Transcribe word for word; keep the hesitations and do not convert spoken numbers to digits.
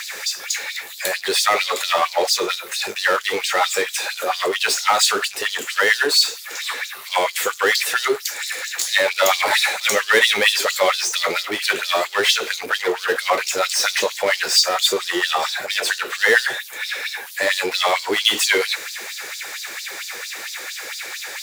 and just found out uh, also that they are being trafficked. Uh, we just ask for continued prayers um, for breakthrough, and uh, I'm already amazed what God has done. That we could uh, worship and bring the Word of God into that central point is absolutely uh, an answer to prayer, and uh, we need to